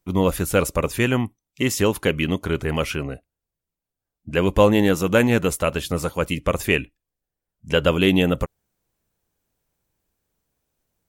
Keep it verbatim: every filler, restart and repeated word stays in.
кивнул офицер с портфелем и сел в кабину крытой машины. Для выполнения задания достаточно захватить портфель. Для давления на